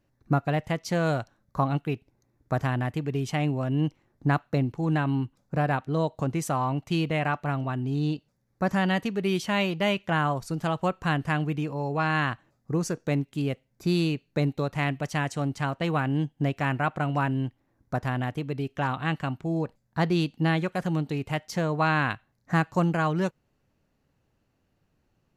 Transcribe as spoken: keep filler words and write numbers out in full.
มาร์กาเร็ต แทชเชอร์ของอังกฤษประธานาธิบดีไช่อิงเหวินนับเป็นผู้นำระดับโลกคนที่สองที่ได้รับรางวัลนี้ประธานาธิบดีไช่ได้กล่าวสุนทรพจน์ผ่านทางวิดีโอว่ารู้สึกเป็นเกียรติที่เป็นตัวแทนประชาชนชาวไต้หวันในการรับรางวัลประธานาธิบดีกล่าวอ้างคำพูดอดีตนายกรัฐมนตรีแทชเชอร์ว่าหากคนเราเลือก